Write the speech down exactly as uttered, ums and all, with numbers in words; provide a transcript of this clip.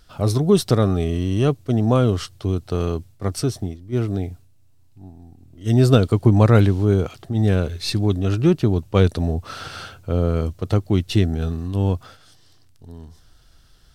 А с другой стороны, я понимаю, что это процесс неизбежный. Я не знаю, какой морали вы от меня сегодня ждете, вот поэтому, э, по такой теме, но